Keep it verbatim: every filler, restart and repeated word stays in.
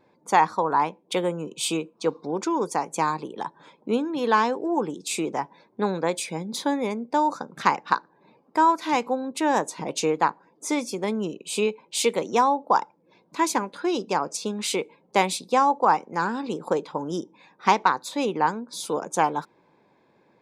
再后来，这个女婿就不住在家里了，云里来雾里去的，弄得全村人都很害怕。高太公这才知道自己的女婿是个妖怪，他想退掉亲事，但是妖怪哪里会同意，还把翠兰锁在了